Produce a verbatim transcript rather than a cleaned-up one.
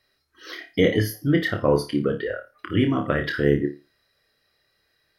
Er ist Mitherausgeber der "Bremer Beiträge".